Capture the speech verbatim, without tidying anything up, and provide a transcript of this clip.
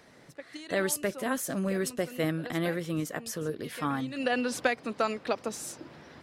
They respect us and we respect them, and everything is absolutely fine.